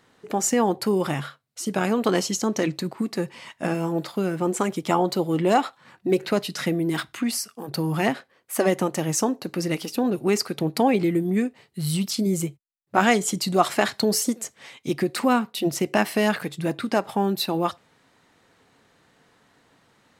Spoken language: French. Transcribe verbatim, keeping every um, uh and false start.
Pensez en taux horaire. Si par exemple ton assistante, elle te coûte euh, entre vingt-cinq et quarante euros de l'heure, mais que toi, tu te rémunères plus en taux horaire, ça va être intéressant de te poser la question de où est-ce que ton temps il est le mieux utilisé. Pareil, si tu dois refaire ton site et que toi, tu ne sais pas faire, que tu dois tout apprendre sur WordPress,